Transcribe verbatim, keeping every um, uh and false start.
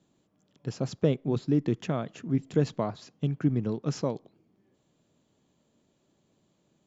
The suspect was later charged with trespass and criminal assault.